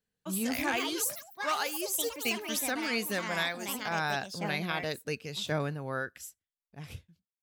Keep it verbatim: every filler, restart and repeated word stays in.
You have, I used, well, I used to think for some reason when I was uh, when I had a like a show in the works back